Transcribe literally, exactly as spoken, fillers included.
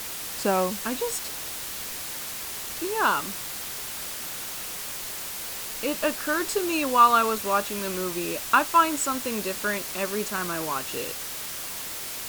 So I just, yeah. It occurred to me while I was watching the movie, I find something different every time I watch it.